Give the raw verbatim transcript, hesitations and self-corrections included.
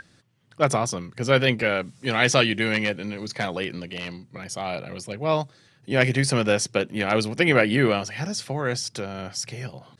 That's awesome, because I think uh, you know I saw you doing it, and it was kind of late in the game when I saw it. I was like, well, you know, I could do some of this, but you know, I was thinking about you. I was like, how does Forrest uh, scale?